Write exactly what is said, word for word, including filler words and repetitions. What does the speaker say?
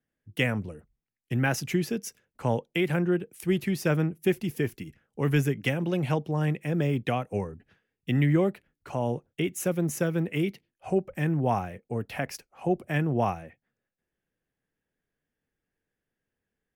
GAMBLR. In Massachusetts, call eight hundred, three two seven, five oh five oh or visit gambling helpline m a dot org. In New York, call eight seven seven eight, hope N Y or text HOPE-N Y.